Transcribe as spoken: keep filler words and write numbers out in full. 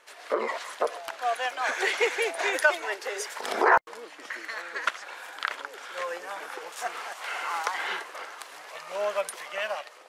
Well, they're not. The government is. No, enough. And roll them together.